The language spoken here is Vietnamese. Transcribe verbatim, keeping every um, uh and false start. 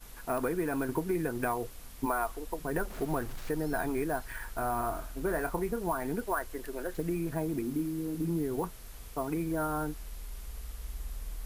À, bởi vì là mình cũng đi lần đầu mà cũng không phải đất của mình, cho nên là anh nghĩ là à, với lại là không đi nước ngoài, nước ngoài thì thường là nó sẽ đi hay bị đi đi nhiều quá, còn đi uh,